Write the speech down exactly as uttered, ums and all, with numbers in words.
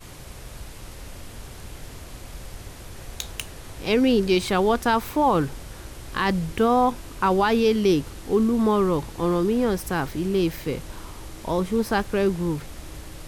Erin Ijesha Waterfall, Ado Awaye Lake, Olumo Rock, Oromiyan Staff, Ile-Ife, Osun Sacred Grove.